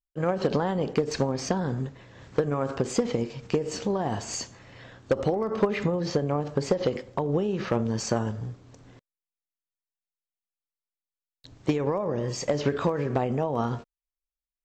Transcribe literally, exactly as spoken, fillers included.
The North Atlantic gets more sun, the North Pacific gets less. The polar push moves the North Pacific away from the sun. The auroras, as recorded by NOAA,